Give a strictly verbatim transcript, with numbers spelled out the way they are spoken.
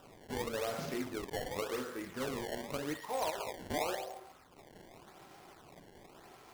during the last stage of our earthly journey and can recall